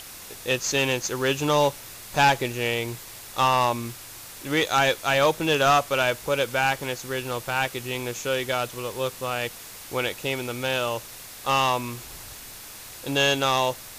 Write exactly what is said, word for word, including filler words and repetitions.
it's in its original packaging. Um, we, I, I opened it up, but I put it back in its original packaging to show you guys what it looked like when it came in the mail. Um, and then I'll